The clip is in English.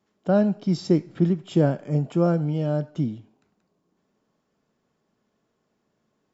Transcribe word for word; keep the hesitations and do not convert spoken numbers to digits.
Tan Kee Sek Philip Chia and Chua Mia Tee